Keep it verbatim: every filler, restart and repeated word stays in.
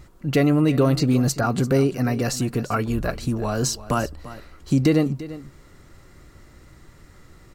genuinely going to be nostalgia bait, and I guess you could argue that he was, but he didn't